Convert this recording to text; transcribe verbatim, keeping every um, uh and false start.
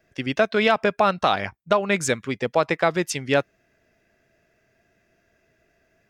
activitate, o ia pe panta aia. Dau un exemplu, uite, poate că aveți în viață